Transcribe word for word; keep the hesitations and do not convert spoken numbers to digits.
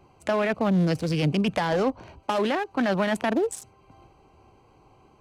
Esta hora con nuestro siguiente invitado. Paula, con las buenas tardes.